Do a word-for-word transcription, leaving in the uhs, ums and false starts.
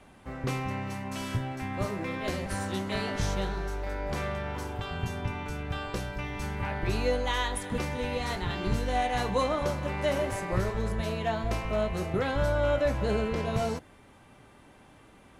for a destination. I realized quickly, and I knew that I would, that this world was made up of a brotherhood of